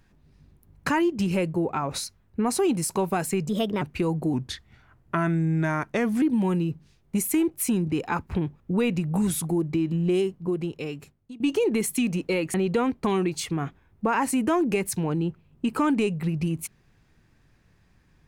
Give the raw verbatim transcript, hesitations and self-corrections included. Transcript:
Carry the hair go house. Na so you discover say the hair na pure gold. And uh, every morning, the same thing dey happen where the goose go dey lay golden egg. He begin dey steal the eggs and he don turn rich man. But as he don get money, he can't dey greedy.